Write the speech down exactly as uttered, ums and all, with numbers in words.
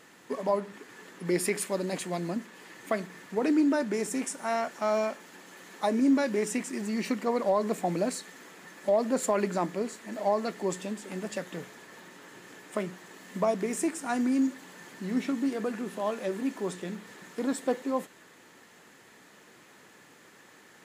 about basics for the next one month. Fine. What I mean by basics, uh, uh, I mean by basics is you should cover all the formulas, all the solved examples and all the questions in the chapter. Fine. By basics I mean you should be able to solve every question irrespective of